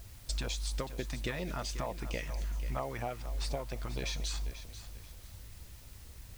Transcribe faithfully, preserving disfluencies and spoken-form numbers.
just stop it again and start again. Now we have starting conditions.